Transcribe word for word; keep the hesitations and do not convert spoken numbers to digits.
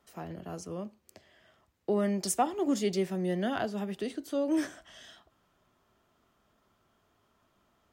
fallen oder so. Und das war auch eine gute Idee von mir, ne? Also habe ich durchgezogen.